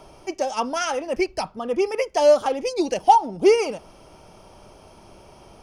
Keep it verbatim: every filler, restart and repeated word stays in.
ไม่เจออาม่าเลยเนี่ยพี่กลับมาเนี่ยพี่ไม่ได้เจอใครเลยพี่อยู่แต่ห้องของพี่เนี่ย